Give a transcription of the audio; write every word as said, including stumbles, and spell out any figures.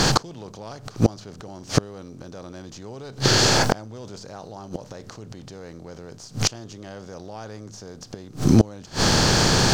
could look like once we've gone through and, and done an energy audit, and we'll just outline what they could be doing, whether it's changing over their lighting to, to be more energy